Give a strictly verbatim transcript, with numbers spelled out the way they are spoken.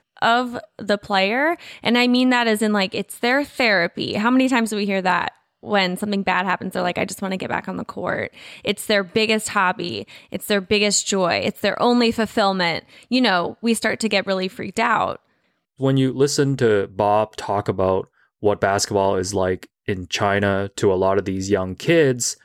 of the player. And I mean that as in like, it's their therapy. How many times do we hear that? When something bad happens, they're like, I just want to get back on the court. It's their biggest hobby. It's their biggest joy. It's their only fulfillment. You know, we start to get really freaked out. When you listen to Bob talk about what basketball is like in China to a lot of these young kids,